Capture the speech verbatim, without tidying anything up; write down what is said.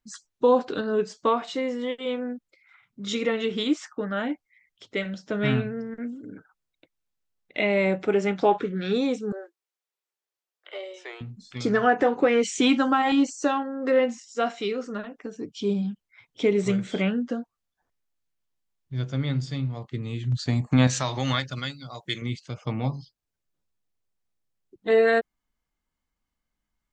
Esporto, no esportes de, de grande risco, né? Que temos também, Hum, é, por exemplo, alpinismo, sim, que sim, não é tão conhecido, mas são grandes desafios, né? Que, que, que eles pois. enfrentam. Exatamente, sim, o alpinismo, sim. Conhece algum aí também, alpinista famoso?